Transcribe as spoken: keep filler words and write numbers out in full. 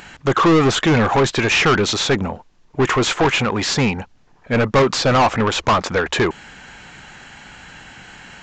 The crew of the schooner hoisted a shirt as a signal, which was fortunately seen, and a boat sent off in response thereto.